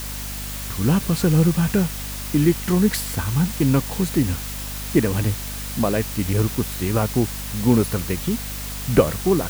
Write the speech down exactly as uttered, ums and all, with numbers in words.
ठुला पसलहरूबाट इलेक्ट्रोनिक्स सामान किन्न खोज्दिनँ, किनभने मलाई तिनीहरूको सेवाको गुणस्तरदेखि डर पो लाग्छ।